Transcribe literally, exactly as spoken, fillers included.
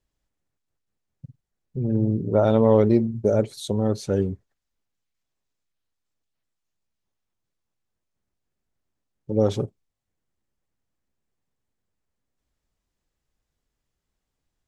مم، لا أنا مواليد ألف وتسعمية وتسعين. حداشر.